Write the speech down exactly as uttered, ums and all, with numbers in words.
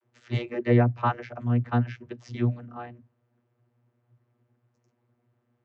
Pflege der japanisch-amerikanischen Beziehungen ein.